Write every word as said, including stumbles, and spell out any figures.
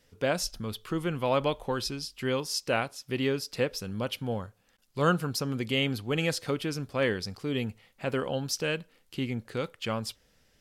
The best, most proven volleyball courses, drills, stats, videos, tips, and much more. Learn from some of the game's winningest coaches and players, including Heather Olmstead, Keegan Cook, John Sp-